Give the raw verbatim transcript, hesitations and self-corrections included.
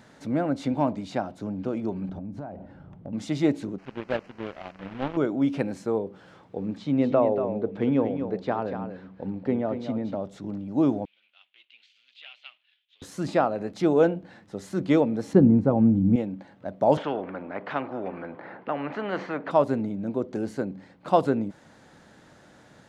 什么样的情况底下，主你都与我们同在。我们谢谢主，特别在这个啊 Memorial Weekend 的时候，我们纪念到我们的朋友、我们的家人，我们更要纪念到主你为我们啊被钉十字架上所赐下来的救恩，所赐给我们的圣灵在我们里面来保守我们，来看顾我们，让我们真的是靠着你能够得胜，靠着你。